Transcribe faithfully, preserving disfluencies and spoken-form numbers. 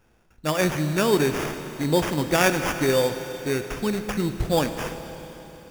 Now, as you notice, the emotional guidance scale, there are twenty-two points